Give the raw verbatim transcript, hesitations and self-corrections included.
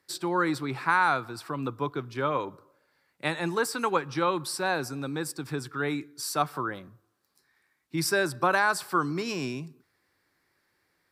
stories we have is from the book of Job. And, and listen to what Job says in the midst of his great suffering. He says, "But as for me,